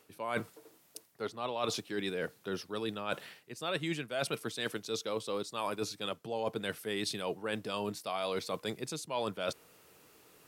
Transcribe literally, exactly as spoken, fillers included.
Be fine. There's not a lot of security there. There's really not. It's not a huge investment for San Francisco, so it's not like this is going to blow up in their face, you know, Rendon style or something. It's a small investment.